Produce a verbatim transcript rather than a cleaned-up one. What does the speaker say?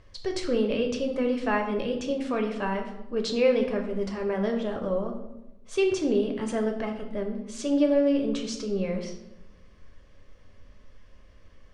Between eighteen thirty-five and eighteen forty-five, which nearly cover the time I lived at Lowell, seem to me, as I look back at them, singularly interesting years.